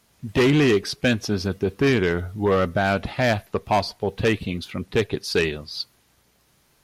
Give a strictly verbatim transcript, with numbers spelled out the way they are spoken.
Daily expenses at the theatre were about half the possible takings from ticket sales.